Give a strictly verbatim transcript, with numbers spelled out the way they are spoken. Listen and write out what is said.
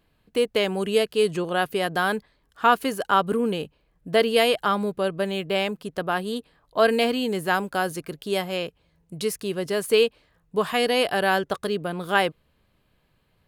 تیموریہ کے جغرافیہ دان حافظ آبرو نے دریائے آمو پر بنے ڈیم کی تباہی اور نہری نظام کا ذکر کیا ہے جس کی وجہ سے بحیرہ ارال تقریباً غائب